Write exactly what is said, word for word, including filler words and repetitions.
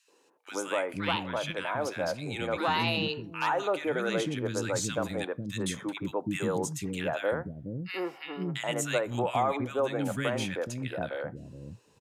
was, was like, like the question I was asking. You know, because right. I, I look at a relationship as like something that the two people build together. Mm-hmm. And it's like, well, are we building a friendship together?